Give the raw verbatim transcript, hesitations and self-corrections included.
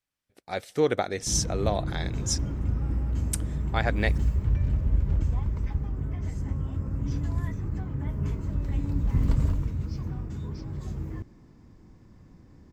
I've thought about this a lot, and I had an ex